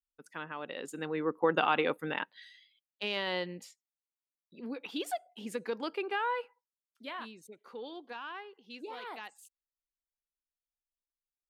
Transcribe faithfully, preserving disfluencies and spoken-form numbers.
That's kind of how it is. And then we record the audio from that. And he's a he's a good looking guy. Yeah. He's a cool guy. He's yes. like got